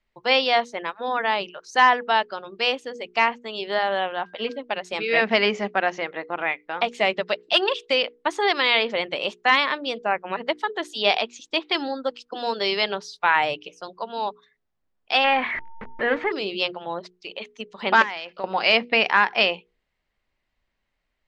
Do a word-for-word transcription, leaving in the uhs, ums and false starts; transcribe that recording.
Bella se enamora y lo salva con un beso, se casan y bla, bla, bla, felices para siempre. Viven felices para siempre, correcto. Exacto, pues en este pasa de manera diferente. Está ambientada como es de fantasía, existe este mundo que es como donde viven los fae, que son como, eh, no sé muy bien, como es, es tipo gente. Fae, como F A E.